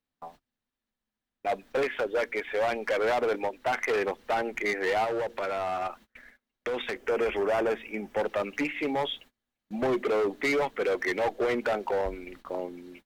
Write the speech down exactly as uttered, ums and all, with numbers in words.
la empresa ya que se va a encargar del montaje de los tanques de agua para dos sectores rurales importantísimos, muy productivos, pero que no cuentan con, con